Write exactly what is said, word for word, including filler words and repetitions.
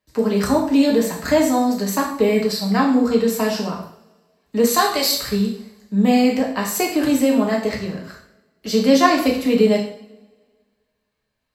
pour les remplir de sa présence, de sa paix, de son amour et de sa joie. Le Saint-Esprit m'aide à sécuriser mon intérieur. J'ai déjà effectué des net